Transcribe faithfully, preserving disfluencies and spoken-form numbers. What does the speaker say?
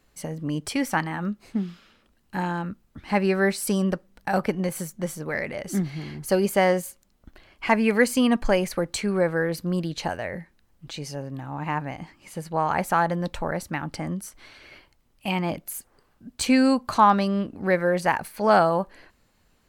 He says, me too, Sanem. Hmm. Um, have you ever seen the, okay, this is, this is where it is. Mm-hmm. So he says, have you ever seen a place where two rivers meet each other? And she says, no, I haven't. He says, well, I saw it in the Taurus Mountains, and it's two calming rivers that flow